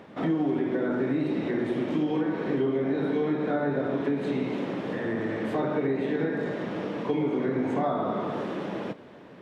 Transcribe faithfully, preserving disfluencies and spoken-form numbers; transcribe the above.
più le caratteristiche, le strutture e l'organizzazione tale da poterci eh, far crescere come vorremmo farlo.